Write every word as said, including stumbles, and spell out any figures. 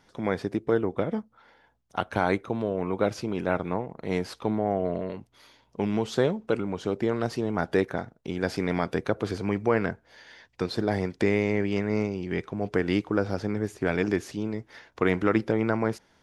como ese tipo de lugar. Acá hay como un lugar similar, ¿no? Es como un museo, pero el museo tiene una cinemateca y la cinemateca pues es muy buena. Entonces la gente viene y ve como películas, hacen festivales de cine. Por ejemplo, ahorita hay una muestra.